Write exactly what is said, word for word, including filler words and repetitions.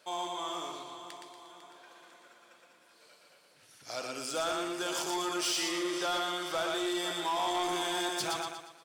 فرزند خورشیدم ولی ماه تم